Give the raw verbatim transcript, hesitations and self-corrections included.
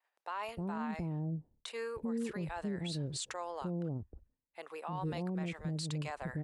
By and by, two or three others stroll up, and we all make measurements together.